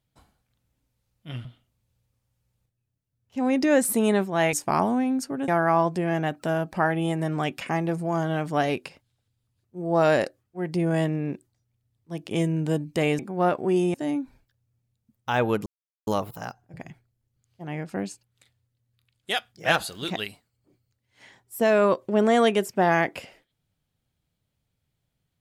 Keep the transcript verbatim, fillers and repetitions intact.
Mm. Can we do a scene of like following sort of are all doing at the party, and then like kind of one of like what we're doing like in the days, what we think? I would love that. Okay. Can I go first? Yep, yeah. Absolutely. Okay. So when Layla gets back,